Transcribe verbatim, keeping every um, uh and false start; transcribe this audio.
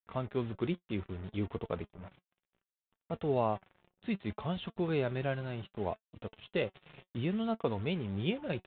環境づくりっていうふうに言うことができます。あとは、ついつい間食がやめられない人がいたとして、家の中の目に見えないと